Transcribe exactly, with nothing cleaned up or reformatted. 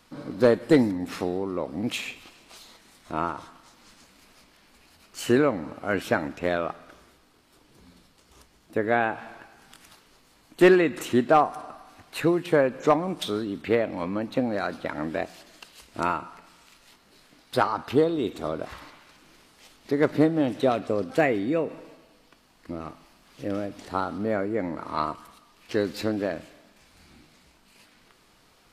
在定伏龙去啊，骑龙而上天了。这个这里提到秋雀庄子一篇，我们正要讲的啊杂篇里头的这个篇名叫做在右啊，因为它没有用了啊，就存在